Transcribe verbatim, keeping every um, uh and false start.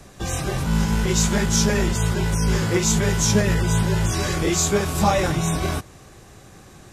Ich will chillen, ich will chillen, ich will feiern.